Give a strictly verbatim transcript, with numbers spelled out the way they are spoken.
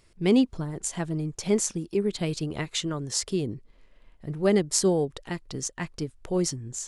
Many plants have an intensely irritating action on the skin, and when absorbed act as active poisons.